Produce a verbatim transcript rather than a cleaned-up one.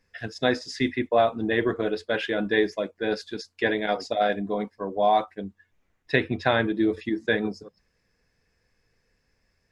And it's nice to see people out in the neighborhood, especially on days like this, just getting outside and going for a walk and taking time to do a few things.